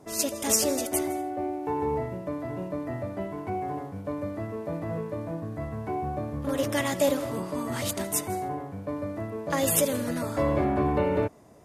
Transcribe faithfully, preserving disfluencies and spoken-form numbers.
知った真実。森から出る方法は一つ。愛する者を